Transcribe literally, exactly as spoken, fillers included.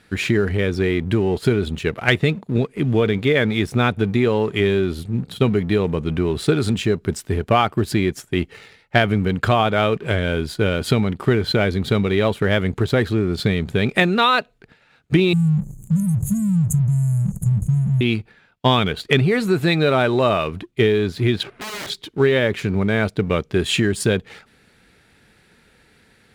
Scheer has a dual citizenship. I think what, again, is not the deal is, it's no big deal about the dual citizenship. It's the hypocrisy. It's the having been caught out as uh, someone criticizing somebody else for having precisely the same thing and not being honest. And here's the thing that I loved is his first reaction when asked about this. Scheer said,